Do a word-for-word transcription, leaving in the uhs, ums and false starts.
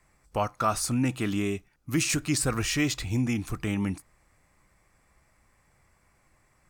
podcast सुनने के लिए विश्व की सर्वश्रेष्ठ हिंदी इंफोटेनमेंट